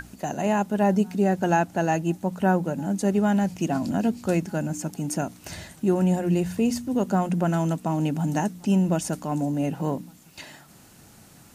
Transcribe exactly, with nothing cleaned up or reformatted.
लाई आपराधिक क्रियाकलापका लागि पक्राउ गर्न, जरिवाना तिराउन र कैद गर्न सकिन्छ। यो उनीहरूले फेसबुक अकाउन्ट बनाउन पाउने भन्दा तीन वर्ष कम उमेर हो।